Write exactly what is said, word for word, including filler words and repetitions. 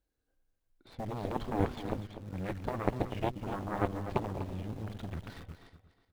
Selon une autre version, le lecteur l'a produit pour avoir adopté une religion orthodoxe.